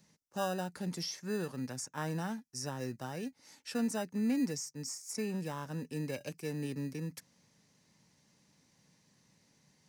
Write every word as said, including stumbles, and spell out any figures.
Paula könnte schwören, dass einer, Salbei, schon seit mindestens zehn Jahren in der Ecke neben dem